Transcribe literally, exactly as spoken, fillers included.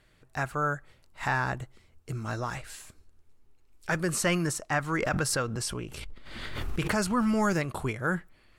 ever had in my life. I've been saying this every episode this week because we're more than queer.